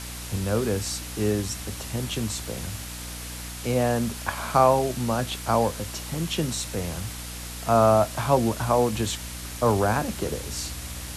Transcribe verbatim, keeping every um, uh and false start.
I notice is attention span, and how much our attention span, uh, how how just erratic it is.